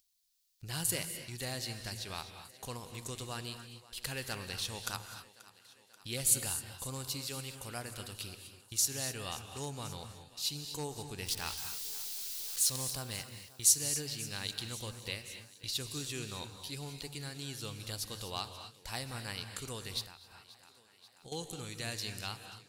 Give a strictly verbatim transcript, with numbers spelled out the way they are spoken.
なぜユダヤ人たちはこの御言葉に惹かれたのでしょうか。イエスがこの地上に来られた時、イスラエルはローマの新興国でした。そのためイスラエル人が生き残って衣食住の基本的なニーズを満たすことは絶え間ない苦労でした。多くのユダヤ人が